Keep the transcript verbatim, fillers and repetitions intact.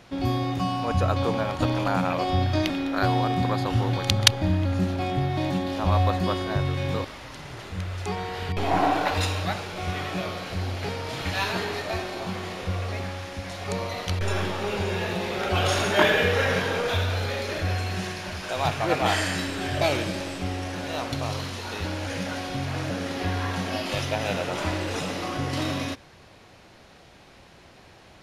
Mojok Agung yang terkenal. Rawon Trosobo Mojok Agung. Sama bos-bosnya itu tuh. Mas, makan mas. Pal ini. Ini apa? Ya sekarang ada.